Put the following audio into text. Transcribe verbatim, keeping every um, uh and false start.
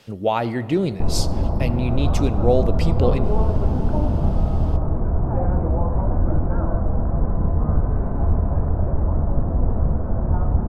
why you're doing this, and you need to enroll the people in.